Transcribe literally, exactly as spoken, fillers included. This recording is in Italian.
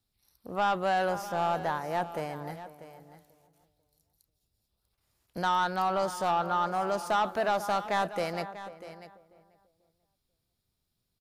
Vabbè, lo so, dai, attende. No, non lo so, no, non lo so, però so che attende.